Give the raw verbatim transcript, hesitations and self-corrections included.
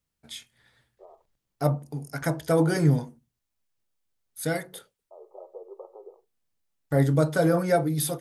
A, a capital ganhou, certo? Perde o batalhão e, a, e só